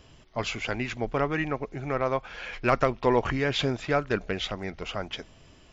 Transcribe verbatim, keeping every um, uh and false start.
al susanismo por haber ignorado la tautología esencial del pensamiento Sánchez.